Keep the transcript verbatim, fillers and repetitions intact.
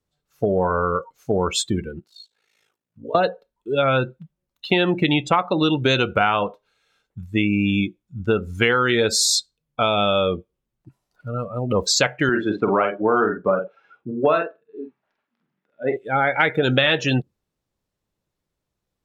for for students. What, uh, Kim, can you talk a little bit about the the various, uh, I don't, I don't know if sectors is the right word, but what I, I can imagine